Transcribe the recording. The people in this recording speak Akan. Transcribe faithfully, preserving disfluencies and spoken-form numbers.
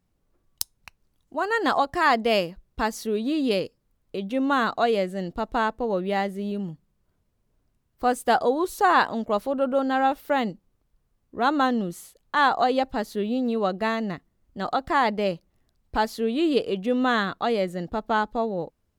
Wɔna na ɔkaa dɛ Pastoral yɛ edwuma a ɔyɛ dzen papaapa wɔ wiadze yi mu. Foster Owusu a nkurɔfo dodow nara frɛ no Ramanu's a ɔyɛ pastoralni wɔ Ghana na ɔkaa dɛ Pastoral yɛ edwuma a ɔyɛ dzen papaapa wɔ